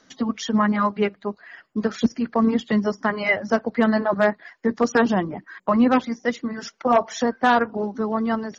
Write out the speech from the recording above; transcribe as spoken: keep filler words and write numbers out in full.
utrzymania obiektu, do wszystkich pomieszczeń zostanie zakupione nowe wyposażenie. Ponieważ jesteśmy już po przetargu wyłoniony